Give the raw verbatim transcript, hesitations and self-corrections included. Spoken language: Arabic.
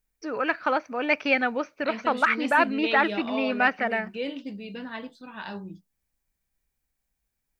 ويقول لك خلاص باقول لك إيه أنا بُص روح أنت مش صلّح لي بقى مناسب بمِيّة ألف ليّا، آه، جنيه لكن مثلًا. الجلد بيبان عليه بسرعة أوي.